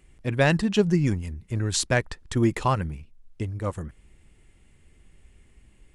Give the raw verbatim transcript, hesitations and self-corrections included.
Advantage of the Union in respect to economy in government.